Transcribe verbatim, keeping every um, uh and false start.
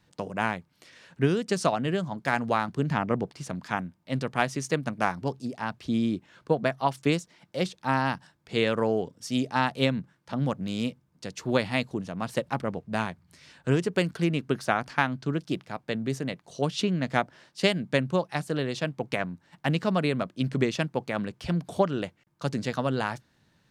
โตได้หรือจะสอนในเรื่องของการวางพื้นฐานระบบที่สำคัญ Enterprise System ต่างๆพวก อี อาร์ พี พวก Back Office เอช อาร์ Payroll ซี อาร์ เอ็ม ทั้งหมดนี้จะช่วยให้คุณสามารถเซตอัพระบบได้หรือจะเป็นคลินิกปรึกษาทางธุรกิจครับเป็น Business Coaching นะครับเช่นเป็นพวก Acceleration โปรแกรมอันนี้เข้ามาเรียนแบบ Incubation โปรแกรมเลยเข้มข้นเลยเขาถึงใช้คำว่า Life